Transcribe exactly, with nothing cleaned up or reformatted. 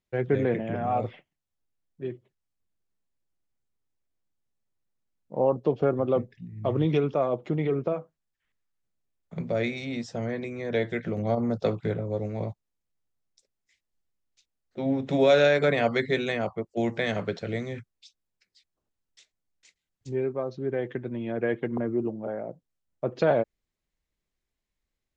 Racket लेने racket हैं लूंगा। यार। एक और तो फिर मतलब रैकेट अब लेने। नहीं खेलता, अब क्यों नहीं खेलता? भाई समय नहीं है, रैकेट लूंगा मैं तब खेला करूंगा। तू तू आ जाएगा यहाँ पे खेलने, यहाँ पे कोर्ट है, यहाँ पे चलेंगे। मेरे पास भी रैकेट नहीं है, रैकेट मैं भी लूंगा यार। अच्छा है।